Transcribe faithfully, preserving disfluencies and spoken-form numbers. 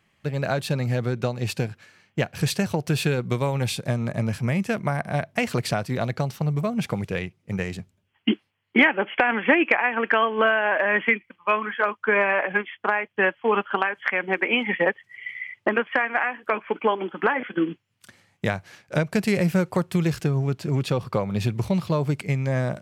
er in de uitzending hebben, dan is er ja, gesteggel tussen bewoners en, en de gemeente. Maar uh, eigenlijk staat u aan de kant van het bewonerscomité in deze. Ja, dat staan we zeker. Eigenlijk al uh, sinds de bewoners ook uh, hun strijd uh, voor het geluidsscherm hebben ingezet. En dat zijn we eigenlijk ook van plan om te blijven doen. Ja, uh, kunt u even kort toelichten hoe het, hoe het zo gekomen is? Het begon geloof ik in uh,